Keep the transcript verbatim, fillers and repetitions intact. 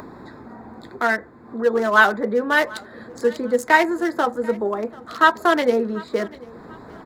aren't really allowed to do much. So she disguises herself as a boy, hops on a Navy ship,